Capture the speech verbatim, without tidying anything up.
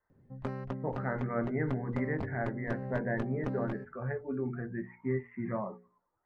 سخنرانی مدیر تربیت بدنی دانشگاه علوم پزشکی شیراز